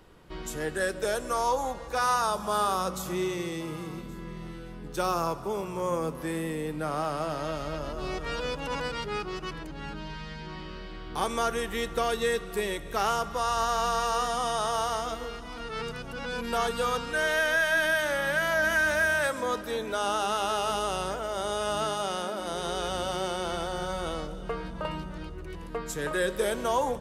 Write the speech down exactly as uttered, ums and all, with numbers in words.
ছেড়ে দে নৌকা মাঝি যাব মদিনা আমার হৃদয়েতে কাবা নয়নে মদিনা ছেড়ে দে নৌকা